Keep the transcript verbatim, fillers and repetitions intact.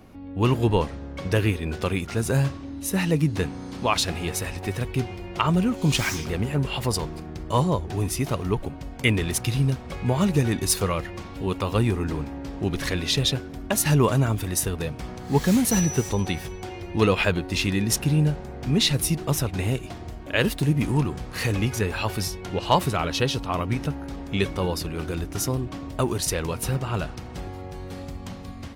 والغبار، ده غير إن طريقة لزقها سهلة جدا، وعشان هي سهلة تتركب عملوا لكم شحن لجميع المحافظات. آه ونسيت أقول لكم إن السكرينة معالجة للإصفرار وتغير اللون، وبتخلي الشاشة أسهل وأنعم في الاستخدام، وكمان سهلة التنظيف. ولو حابب تشيل السكرينة مش هتسيب أثر نهائي. عرفتوا ليه بيقولوا خليك زي حافظ وحافظ على شاشة عربيتك؟ للتواصل يرجى الاتصال أو إرسال واتساب على